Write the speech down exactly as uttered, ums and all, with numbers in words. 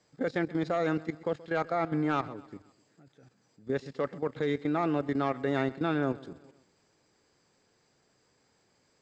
patient मिसा एमती कष्ट आका निया होती अच्छा बेसी चटपट है कि ना नदी नार डे आई कि ना नेउछु